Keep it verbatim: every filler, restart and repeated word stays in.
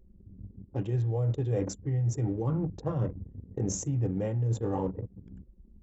I just wanted to experience it one time and see the madness around it.